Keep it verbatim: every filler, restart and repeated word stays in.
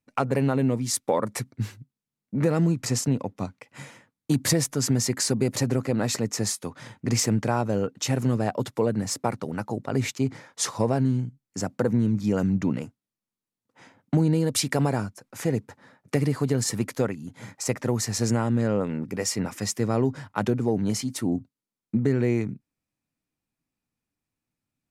adrenalinový sport. Byla můj přesný opak. I přesto jsme si k sobě před rokem našli cestu, když jsem trávil červnové odpoledne s partou na koupališti, schovaný za prvním dílem Duny. Můj nejlepší kamarád, Filip, tehdy chodil s Viktorií, se kterou se seznámil kdesi na festivalu a do dvou měsíců byli